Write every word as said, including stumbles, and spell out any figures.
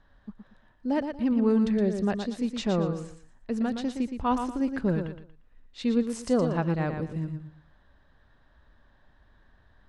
Let him wound her as much as he chose, as much as he possibly could, she would still have it out with him.